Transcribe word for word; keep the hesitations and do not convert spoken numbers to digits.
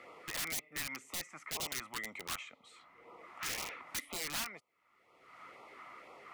Emeklerimiz sessiz kalamayız bugünkü başlığımız. Bir söyler misin?